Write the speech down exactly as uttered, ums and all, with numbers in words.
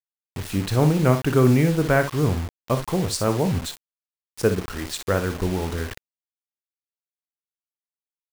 "If you tell me not to go near the back room, of course I won't," said the priest, rather bewildered.